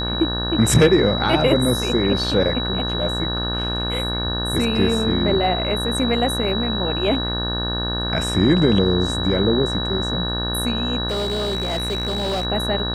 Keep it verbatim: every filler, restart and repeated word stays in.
¿En serio? Ah, bueno, sí, Sí, Shrek, un clásico. Es que sí, me sí. la, ese sí me la sé de memoria. Así, de los diálogos y todo eso. Sí, todo, ya sé cómo va a pasar